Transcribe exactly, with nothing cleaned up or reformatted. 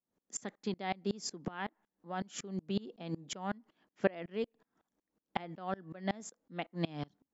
Satyendra Subbarayan, Wan Soon Bee, and John Frederick Adolphus McNair.